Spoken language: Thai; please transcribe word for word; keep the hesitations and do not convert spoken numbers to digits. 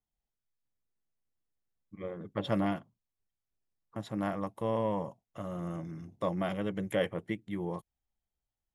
เออภาชนะภาชนะแล้วก็เอ่อต่อมาก็จะเป็นไก่ผัดพริกหยวก